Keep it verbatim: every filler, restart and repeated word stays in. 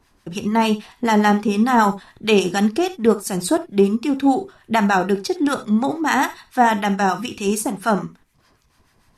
hiện nay là làm thế nào để gắn kết được sản xuất đến tiêu thụ, đảm bảo được chất lượng, mẫu mã và đảm bảo vị thế sản phẩm.